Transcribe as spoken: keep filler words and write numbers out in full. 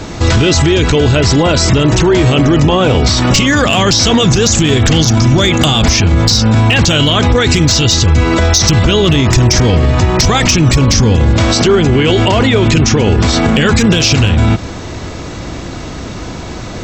This vehicle has less than three hundred miles. Here are some of this vehicle's great options: anti-lock braking system, stability control, traction control, steering wheel audio controls, air conditioning,